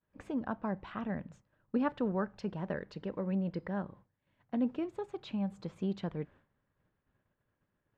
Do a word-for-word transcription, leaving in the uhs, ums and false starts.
mixing up our patterns. We have to work together to get where we need to go. And it gives us a chance to see each other.